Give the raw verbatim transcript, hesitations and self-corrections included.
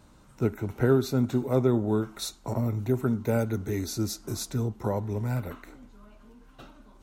The comparison to other works on different databases is still problematic.